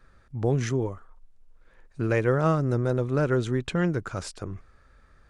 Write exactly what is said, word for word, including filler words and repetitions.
bonjour. Later on, the men of letters returned the custom.